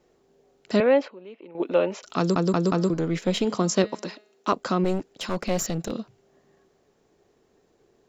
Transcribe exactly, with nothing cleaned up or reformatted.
Parents who live in Woodlands are looking look, look, look the refreshing concept of the upcoming childcare centre.